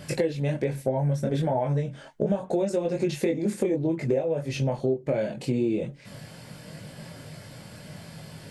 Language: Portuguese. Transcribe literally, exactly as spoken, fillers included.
as minhas performances na mesma ordem. Uma coisa ou outra que diferiu foi o look dela. Ela vestiu uma roupa que